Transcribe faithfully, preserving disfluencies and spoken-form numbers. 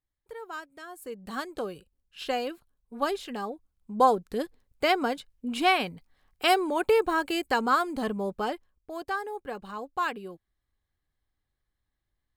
સ્વતંત્રવાદના સિદ્ધાંતોએ શૈવ, વૈષ્ણવ, બૌદ્ધ તેમજ જૈન એમ મોટેભાગે તમામ ધર્મો પર પોતાનો પ્રભાવ પાડ્યો.